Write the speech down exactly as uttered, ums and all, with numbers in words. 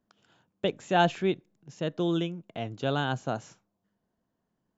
Peck Seah Street Sentul Link and Jalan Asas